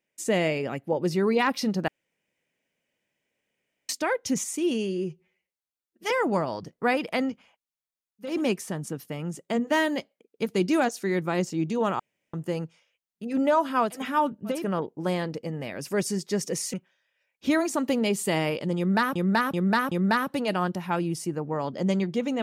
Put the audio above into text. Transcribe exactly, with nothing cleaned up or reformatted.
say? Like, what was your reaction to that? Start to see their world, right? And they make sense of things. And then if they do ask for your advice or you do want to offer something, you know how it's how it's going to land in theirs versus just assuming, hearing something they say, and then you're map, you're map, you're map, you're mapping it onto how you see the world, and then you're giving them